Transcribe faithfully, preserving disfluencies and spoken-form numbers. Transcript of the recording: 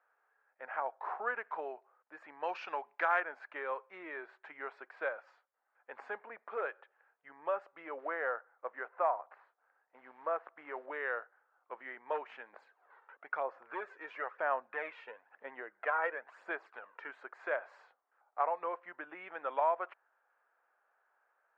and how critical this emotional guidance scale is to your success. And simply put, you must be aware of your thoughts, and you must be aware of your emotions, because this is your foundation and your guidance system to success. I don't know if you believe in the law of attraction.